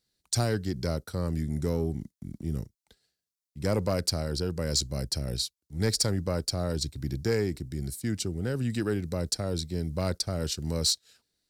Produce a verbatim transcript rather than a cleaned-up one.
TireGet dot com. You can go, you know, you got to buy tires. Everybody has to buy tires. Next time you buy tires, it could be today, it could be in the future. Whenever you get ready to buy tires again, buy tires from us.